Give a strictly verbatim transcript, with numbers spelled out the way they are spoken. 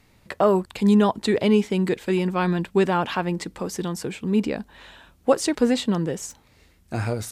Oh, can you not do anything good for the environment without having to post it on social media? What's your position on this? I have